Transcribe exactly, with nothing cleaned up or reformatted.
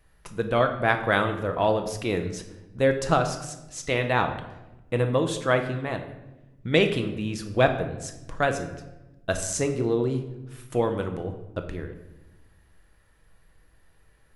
The dark background of their olive skins, their tusks stand out in a most striking manner, making these weapons present a singularly formidable appearance.